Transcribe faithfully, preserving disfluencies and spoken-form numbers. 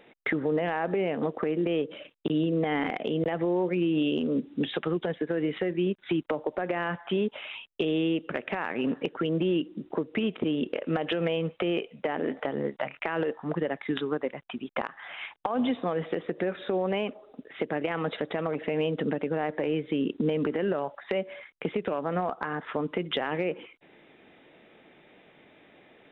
più vulnerabili erano quelle in, in lavori, soprattutto nel settore dei servizi, poco pagati e precari, e quindi colpiti maggiormente dal, dal, dal calo e comunque dalla chiusura delle attività. Oggi sono le stesse persone, se parliamo, ci facciamo riferimento in particolare ai paesi membri dell'O C S E, che si trovano a fronteggiare